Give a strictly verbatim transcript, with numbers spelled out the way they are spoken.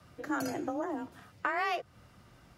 Comment below. All right.